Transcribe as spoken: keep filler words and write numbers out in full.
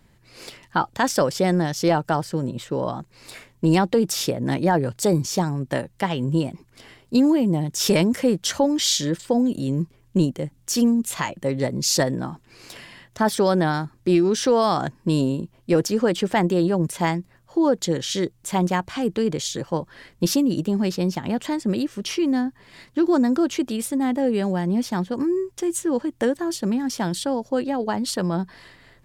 好，他首先呢是要告诉你说，你要对钱呢要有正向的概念，因为呢钱可以充实丰盈你的精彩的人生哦。他说呢，比如说你有机会去饭店用餐，或者是参加派对的时候，你心里一定会先想要穿什么衣服去呢？如果能够去迪士尼乐园玩，你要想说，嗯，这次我会得到什么样享受，或要玩什么？